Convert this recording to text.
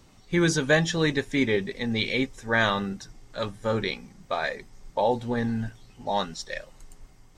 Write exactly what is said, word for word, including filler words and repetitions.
He was eventually defeated in the eighth round of voting by Baldwin Lonsdale.